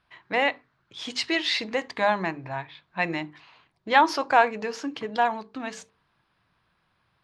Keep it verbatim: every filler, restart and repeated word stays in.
Ve hiçbir şiddet görmediler. Hani, yan sokağa gidiyorsun, kediler mutlu mesut.